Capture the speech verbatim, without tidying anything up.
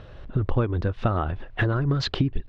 An appointment at five, and I must keep it.